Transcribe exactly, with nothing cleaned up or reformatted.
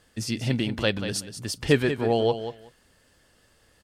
is him being played in this this pivot role.